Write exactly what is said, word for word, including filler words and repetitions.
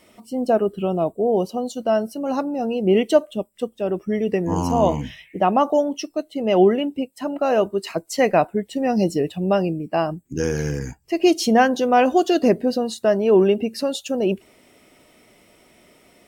확진자로 드러나고 선수단 이십일 명이 밀접 접촉자로 분류되면서 음. 남아공 축구팀의 올림픽 참가 여부 자체가 불투명해질 전망입니다. 네. 특히 지난 주말 호주 대표 선수단이 올림픽 선수촌에 입